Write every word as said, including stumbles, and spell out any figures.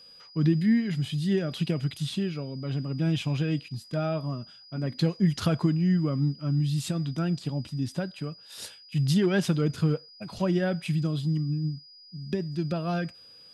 Au début, je me suis dit un truc un peu cliché, genre bah, j'aimerais bien échanger avec une star, un, un acteur ultra connu ou un, un musicien de dingue qui remplit des stades, tu vois. Tu te dis, ouais, ça doit être euh, incroyable, tu vis dans une, une bête de baraque,